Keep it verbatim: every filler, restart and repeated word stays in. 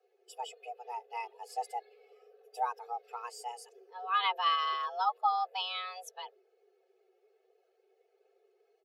special people that, that assisted throughout the whole process. A lot of uh, local bands, but